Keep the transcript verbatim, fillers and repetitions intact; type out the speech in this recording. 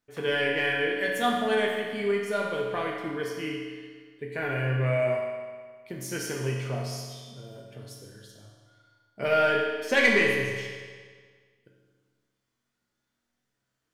today again. At some point, I think he wakes up, but it's probably too risky to kind of uh, consistently trust uh, trust there. So, uh, second base position.